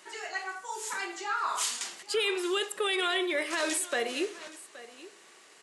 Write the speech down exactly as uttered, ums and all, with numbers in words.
Do it like a full-time job. James, what's going on in your house, buddy?